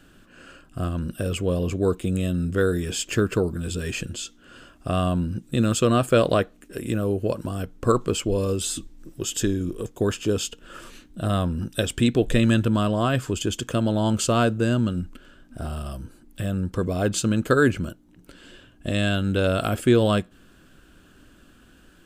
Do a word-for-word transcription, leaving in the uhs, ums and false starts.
um, as well as working in various church organizations. Um, you know, so and I felt like, you know, what my purpose was, was to, of course, just, um, as people came into my life, was just to come alongside them and, um, and provide some encouragement. And, uh, I feel like